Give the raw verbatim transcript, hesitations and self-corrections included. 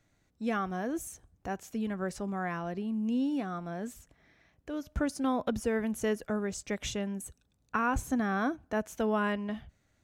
Yamas, that's the universal morality. Niyamas, those personal observances or restrictions. Asana, that's the one